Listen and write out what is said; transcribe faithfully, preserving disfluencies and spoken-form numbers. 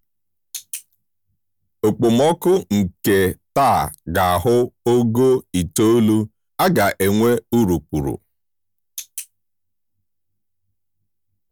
Okpomọkụ nke taa ga-ahụ ogo itoolu, a ga-enwe urukpuru.